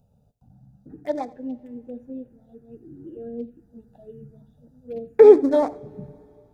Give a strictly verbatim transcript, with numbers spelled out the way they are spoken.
Hola, ¿cómo estás? Yo soy Ismael y hoy me caí de... de... No.